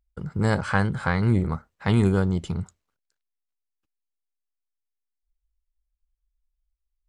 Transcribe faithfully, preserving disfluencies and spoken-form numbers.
那韩韩语嘛，韩语歌你听吗？